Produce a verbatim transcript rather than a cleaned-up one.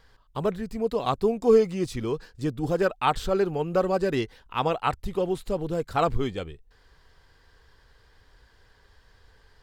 আমার রীতিমতো আতঙ্ক হয়ে গিয়েছিল যে দুহাজার আট সালের মন্দার বাজারে আমার আর্থিক অবস্থা বোধহয় খারাপ হয়ে যাবে।